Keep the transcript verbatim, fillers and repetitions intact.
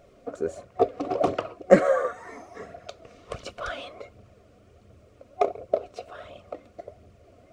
What's this? What'd you find? What'd you find?